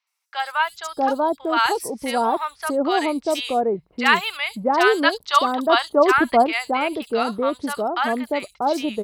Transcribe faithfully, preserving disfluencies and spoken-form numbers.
करवा चौथक उपवास सेहो हमसब करै छी, जाहि में चाँदक चौथ पर चाँद के देख कऽ हमसब अर्घ दै